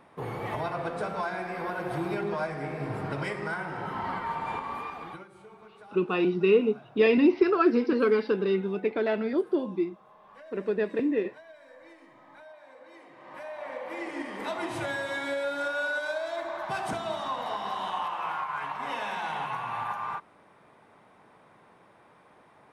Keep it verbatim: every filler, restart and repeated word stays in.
हमारा बच्चा तो आया नहीं, हमारा जूनियर तो आया नहीं, the main man. Pro país dele, e aí não ensinou a gente a jogar xadrez, eu vou ter que olhar no YouTube para poder aprender.